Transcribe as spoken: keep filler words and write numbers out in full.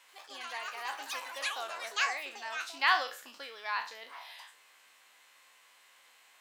and Dad get up and take a good photo with her, even though she now looks completely ratchet.